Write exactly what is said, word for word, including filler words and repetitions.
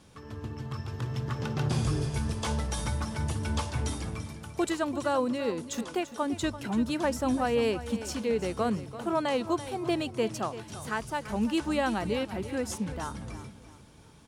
호주 정부가 오늘 주택 건축 경기 활성화에 기치를 내건 코로나십구 팬데믹 대처 사 차 경기 부양안을 발표했습니다.